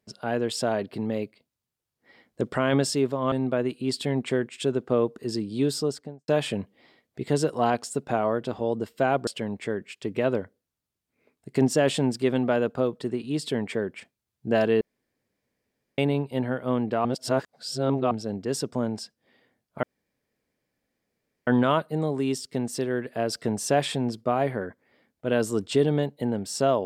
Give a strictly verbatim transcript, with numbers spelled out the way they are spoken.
either side can make. The primacy of honor by the Eastern Church to the Pope is a useless concession because it lacks the power to hold the fabric of the Eastern Church together. The concessions given by the Pope to the Eastern Church, that is, remaining in her own dogmas and disciplines, are, are not in the least considered as concessions by her, but as legitimate in themselves.